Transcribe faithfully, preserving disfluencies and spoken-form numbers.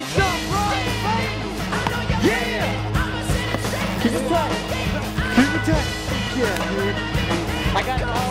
Jump right, yeah! Keep it tight. Keep it tight. Yeah, dude. I got it all.